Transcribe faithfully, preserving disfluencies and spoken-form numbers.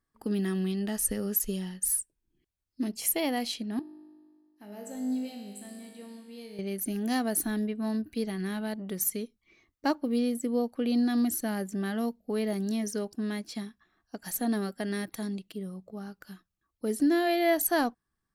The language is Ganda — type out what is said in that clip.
kkumi na mwenda Celsius. Mu kiseera kino abazannyi b'emizannyo gy'omubyereerezi ng'abasambi b'omupiira n'abaddusi bakubirizibwa okulindamu essaawa zimala okuwera nnyo ez'okumakya akasana we kanaatandikira okwaka. Bwe zinaawerera ssaawa